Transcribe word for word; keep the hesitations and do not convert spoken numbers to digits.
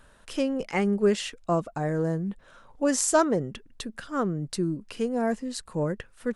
King Anguish of Ireland was summoned to come to King Arthur's court for